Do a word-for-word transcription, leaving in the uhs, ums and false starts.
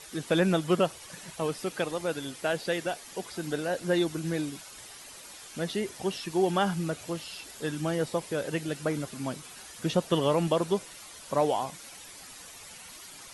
الفانلة البيضة او السكر الابيض اللي بتاع الشاي ده اقسم بالله زيه بالملي. ماشي خش جوه مهما تخش الميه صافيه، رجلك باينه في الميه. في شط الغرام برضه روعه.